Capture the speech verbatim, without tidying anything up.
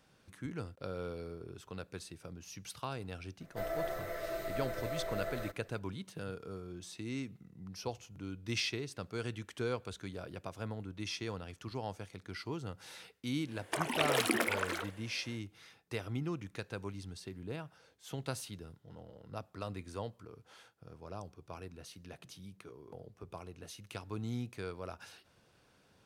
Euh, ce qu'on appelle ces fameux substrats énergétiques, entre autres, eh bien, on produit ce qu'on appelle des catabolites. Euh, c'est une sorte de déchet, c'est un peu réducteur parce qu'il n'y a, a pas vraiment de déchets, on arrive toujours à en faire quelque chose. Et la plupart euh, des déchets terminaux du catabolisme cellulaire sont acides. On en a plein d'exemples. Euh, voilà, on peut parler de l'acide lactique, on peut parler de l'acide carbonique, euh, voilà.